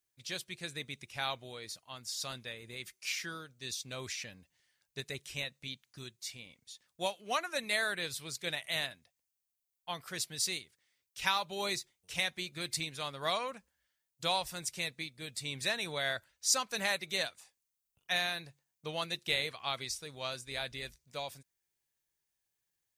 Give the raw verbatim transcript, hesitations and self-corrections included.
just because they beat the Cowboys on Sunday, they've cured this notion that they can't beat good teams. Well, one of the narratives was going to end on Christmas Eve. Cowboys can't beat good teams on the road. Dolphins can't beat good teams anywhere. Something had to give. And the one that gave, obviously, was the idea that the Dolphins